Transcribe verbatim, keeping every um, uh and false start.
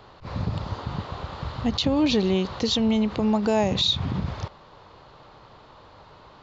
а чего жалеть ты же мне не помогаешь